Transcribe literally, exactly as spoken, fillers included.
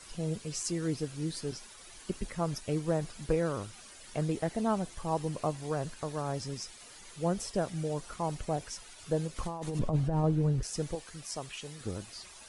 obtain a series of uses, it becomes a rent bearer, and the economic problem of rent arises, one step more complex than the problem of valuing simple consumption goods.